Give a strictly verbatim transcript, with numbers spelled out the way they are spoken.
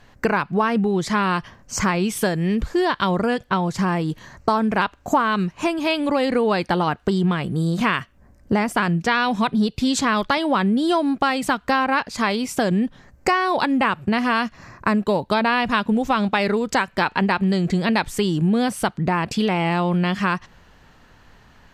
กราบไหว้บูชาใช้เสริญเพื่อเอาฤกษ์เอาชัยต้อนรับความเฮ่งเฮ่งรวยๆตลอดปีใหม่นี้ค่ะและศาลเจ้าฮอตฮิตที่ชาวไต้หวันนิยมไปสักการะใช้เสริญเก้าอันดับนะคะอันโกะก็ได้พาคุณผู้ฟังไปรู้จักกับอันดับหนึ่งถึงอันดับสี่เมื่อสัปดาห์ที่แล้วนะคะ